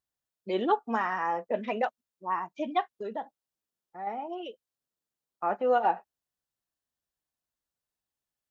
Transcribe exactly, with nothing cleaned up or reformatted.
Đến lúc mà cần hành động là trên nhấp dưới giật. Đấy, có chưa?